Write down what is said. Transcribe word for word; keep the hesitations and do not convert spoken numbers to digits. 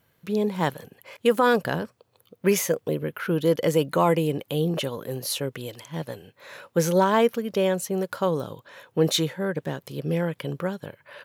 be in heaven. Jovanka, recently recruited as a guardian angel in Serbian heaven, was lithely dancing the kolo when she heard about the American brother